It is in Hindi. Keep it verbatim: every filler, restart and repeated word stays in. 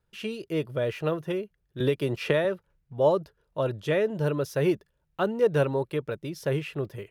ऋषि एक वैष्णव थे, लेकिन शैव, बौद्ध और जैन धर्म सहित अन्य धर्मों के प्रति सहिष्णु थे।